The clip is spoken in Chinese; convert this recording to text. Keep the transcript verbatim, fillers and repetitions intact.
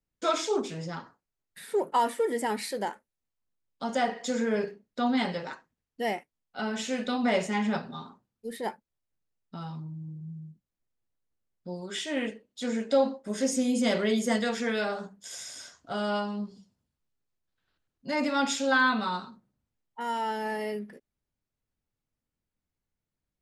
说数值项。数哦，数值项是的。哦，在就是东面对吧？对。呃，是东北三省吗？不是。嗯，不是，就是都不是新鲜，也不是一线，就是，呃，那个地方吃辣吗？呃，